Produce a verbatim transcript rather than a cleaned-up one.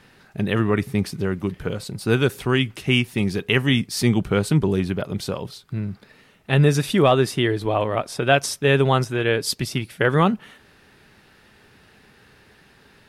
and everybody thinks that they're a good person. So they're the three key things that every single person believes about themselves. Mm. And there's a few others here as well, right? So that's they're the ones that are specific for everyone.